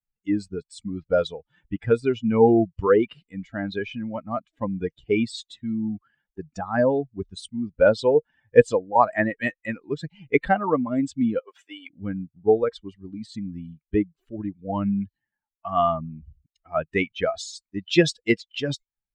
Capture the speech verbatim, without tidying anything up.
is the smooth bezel. Because there's no break in transition and whatnot from the case to the dial with the smooth bezel, it's a lot. And it and it looks like it kind of reminds me of the when Rolex was releasing the big forty-one um, uh, Datejust. It just it's just